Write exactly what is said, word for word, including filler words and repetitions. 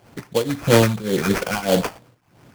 what you can do is add